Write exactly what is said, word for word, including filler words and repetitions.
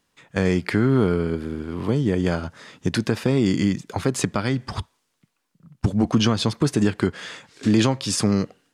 Heu et que, heu, ouais, il y a il y a il y a tout à fait et et en fait, c'est pareil pour pour beaucoup de gens à Sciences Po. C'est-à-dire que les gens qui sont